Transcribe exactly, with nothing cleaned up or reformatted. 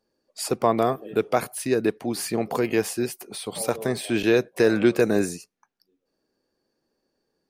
Cependant, le parti a des positions progressistes sur certains sujets tels l'euthanasie.